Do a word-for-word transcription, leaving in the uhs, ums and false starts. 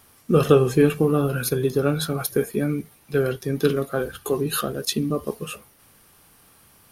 Los reducidos pobladores del litoral se abastecían de vertientes locales: Cobija, La Chimba, Paposo.